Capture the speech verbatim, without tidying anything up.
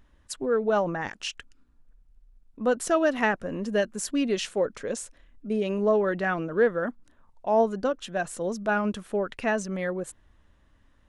were well matched. But so it happened that the Swedish fortress, being lower down the river, all the Dutch vessels bound to Fort Casimir with